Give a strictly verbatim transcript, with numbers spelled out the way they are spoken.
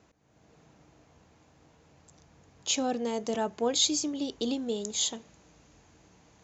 черная дыра больше земли или меньше